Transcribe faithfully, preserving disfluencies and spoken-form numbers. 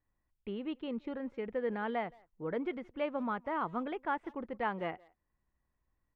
டிவிக்கு இன்சூரன்ஸ் எடுத்ததுனால உடைஞ்ச டிஸ்ப்ளேவை மாத்த அவங்களே காசு கொடுத்துட்டாங்க.